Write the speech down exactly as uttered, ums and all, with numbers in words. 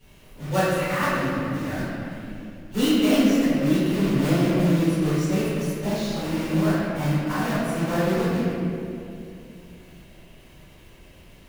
What's happening here? He thinks that we can win in these mistakes, especially in work, and I don't see why we wouldn't.